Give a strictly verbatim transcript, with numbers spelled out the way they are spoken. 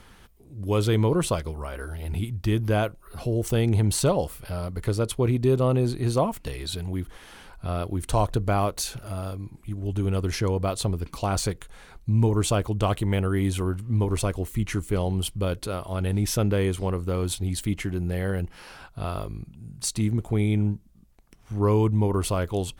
was a motorcycle rider, and he did that whole thing himself uh, because that's what he did on his, his off days. And we've uh, we've talked about, um, we'll do another show about some of the classic motorcycle documentaries or motorcycle feature films, but uh, On Any Sunday is one of those, and he's featured in there. And um, Steve McQueen rode motorcycles